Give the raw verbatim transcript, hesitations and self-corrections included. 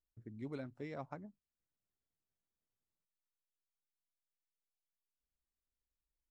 في الجيوب الأنفية أو حاجة؟